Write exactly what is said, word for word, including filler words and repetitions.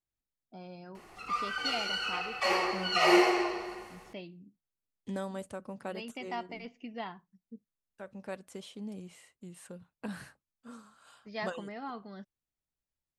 é, o, o que que era, sabe? Pra, Uhum. não sei, Não, mas tá com cara de nem tentar ser. pesquisar. Tá com cara de ser chinês, isso. Já Mas comeu alguma?